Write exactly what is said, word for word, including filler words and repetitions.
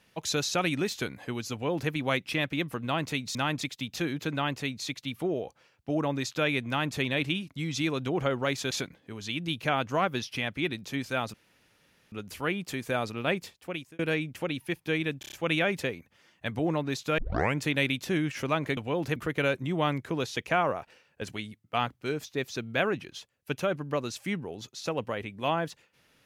Boxer Sonny Liston, who was the world heavyweight champion from nineteen sixty-two to nineteen sixty-four. Born on this day in nineteen eighty, New Zealand auto racer, who was the IndyCar Drivers' Champion in two thousand three, two thousand eight, twenty thirteen, twenty fifteen and twenty eighteen. And born on this day in nineteen eighty-two, Sri Lanka world head cricketer Nuwan Kulasekaara, as we mark births, deaths and marriages for Tobin Brothers Funerals, celebrating lives.